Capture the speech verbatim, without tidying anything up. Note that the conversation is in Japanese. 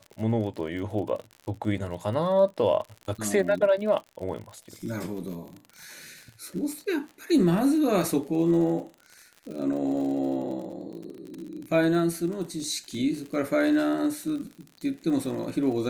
物事を言う方が得意なのかなとは学生ながらには思いますけど。なるほど。そうするとやっぱりまずはそこのあのファイナンスの知識、それからファイナンスって言ってもその広くござ